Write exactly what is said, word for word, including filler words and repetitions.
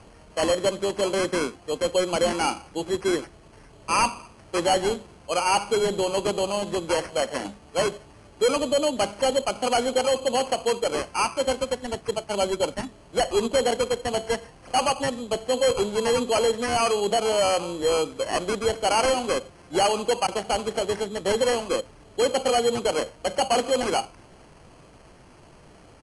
Salad gun क्यों चल रही थी? क्योंकि कोई मरे ना। दूसरी चीज, आप पिताजी और आपके ये दोनों के दोनों जो गेस्ट बैठे हैं, राइट, दोनों के दोनों बच्चा जो पत्थरबाजी कर रहे हैं उसको बहुत सपोर्ट कर रहे हैं। आपके घर के कितने बच्चे पत्थरबाजी करते हैं, या इनके घर के कितने बच्चे? सब अपने बच्चों को इंजीनियरिंग कॉलेज में और उधर एमबीबीएस करा रहे होंगे, या उनको पाकिस्तान की सर्विसेज में भेज रहे होंगे। कोई पत्थरबाजी नहीं कर रहे। बच्चा पढ़ क्यों नहीं रहा?